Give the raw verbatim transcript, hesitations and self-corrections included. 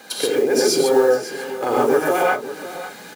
Okay, this is where uh, they're flat.